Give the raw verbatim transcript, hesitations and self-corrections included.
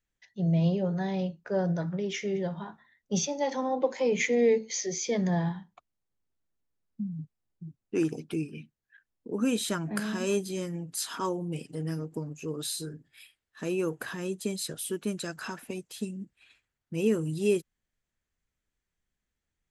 你没有那一个能力去的话，你现在通通都可以去实现的啊。嗯，对的对的，我会想开嗯，一间超美的那个工作室，还有开一间小书店加咖啡厅，没有业